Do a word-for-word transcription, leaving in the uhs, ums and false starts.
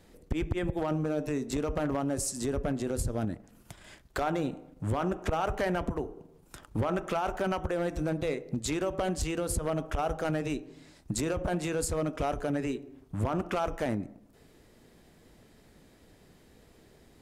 పీపీఎంకు one మీద అయితే zero point one yes zero point zero seven. కానీ వన్ క్లార్క్ అయినప్పుడు వన్ క్లార్క్ అయినప్పుడు ఏమవుతుందంటే zero point zero seven Clark అనేది zero point zero seven Clark అనేది వన్ క్లార్క్ అయింది.